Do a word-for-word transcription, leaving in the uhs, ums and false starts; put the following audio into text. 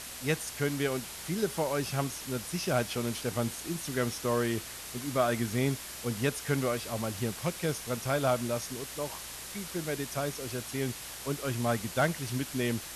jetzt können wir, und viele von euch haben es mit Sicherheit schon in Stefans Instagram-Story und überall gesehen, und jetzt können wir euch auch mal hier im Podcast dran teilhaben lassen und noch viel, viel mehr Details euch erzählen und euch mal gedanklich mitnehmen,